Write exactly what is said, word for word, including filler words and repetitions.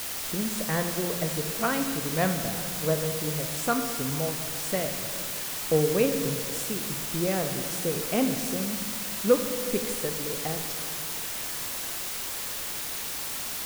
Prince Andrew, as if trying to remember whether he had something more to say, or waiting to see if Pierre would say anything, looked fixedly at